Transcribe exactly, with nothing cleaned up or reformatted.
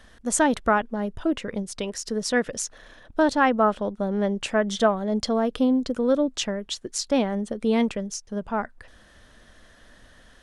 The sight brought my poacher instincts to the surface, but I bottled them and trudged on until I came to the little church that stands at the entrance to the park.